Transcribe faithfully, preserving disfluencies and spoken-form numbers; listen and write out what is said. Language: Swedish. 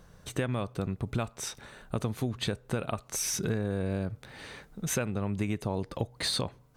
riktiga möten på plats, att de fortsätter att eh, sända dem digitalt också.